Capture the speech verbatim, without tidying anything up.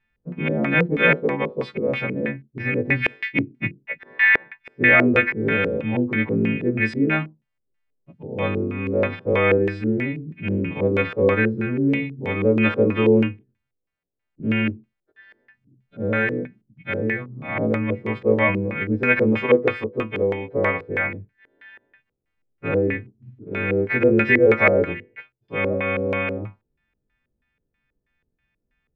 يعني في الآخر ملخص كده عشان إيه الدنيا تمشي. في عندك ممكن يكون ابن سينا ولا الخوارزمي ولا الخوارزمي ولا ابن خلدون. أيوة أيوة عالم مشهور طبعا، ابن سينا كان مشهور أكتر في الطب لو تعرف يعني. طيب كده النتيجة تعادل.